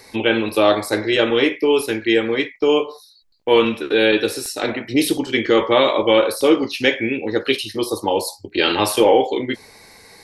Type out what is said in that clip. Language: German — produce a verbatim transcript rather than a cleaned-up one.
rumrennen und sagen Sangria Mojito, Sangria Mojito. Und äh, das ist angeblich nicht so gut für den Körper, aber es soll gut schmecken und ich habe richtig Lust, das mal auszuprobieren. Hast du auch irgendwie